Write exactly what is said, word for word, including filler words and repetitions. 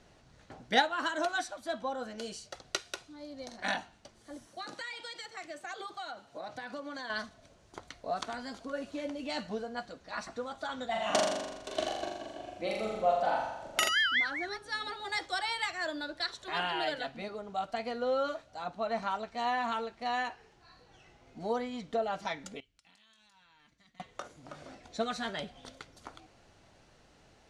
ব্যবহার হলো সবচেয়ে বড় জিনিস। খালি কথাই কইতে থাকে, চালু কর। কথা কম না, কথা যে কই কে নিগে বুঝেন না তো, কাস্টমার তো আমরা বেগুন ভর্তা। মাঝে মাঝে আমার মনে হয় তোরেই রাখার না, কাস্টমার না। বেগুন ভর্তা গেল, তারপরে হালকা হালকা মরিচ ডলা থাকবে, সমস্যা নাই।